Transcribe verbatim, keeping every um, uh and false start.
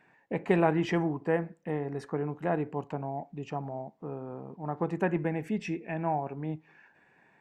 è che la ricevute, eh, le scorie nucleari portano, diciamo, eh, una quantità di benefici enormi